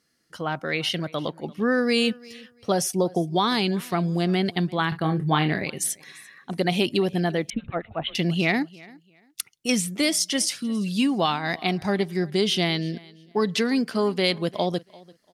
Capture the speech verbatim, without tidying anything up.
collaboration with a local brewery, plus local wine from women and Black-owned wineries. I'm going to hit you with another two-part question here. Is this just who you are and part of your vision, or during COVID with all the